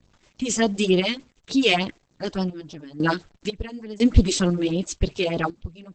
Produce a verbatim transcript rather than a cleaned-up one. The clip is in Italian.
ti sa dire chi è la tua anima gemella. Vi prendo l'esempio di Soulmates perché era un pochino